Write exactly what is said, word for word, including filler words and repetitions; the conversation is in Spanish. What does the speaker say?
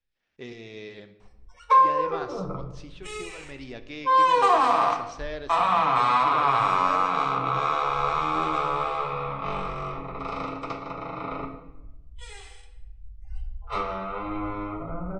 Eh, y además, si yo llego a Almería, ¿qué, qué me recomendás hacer? Si me quiero resolver.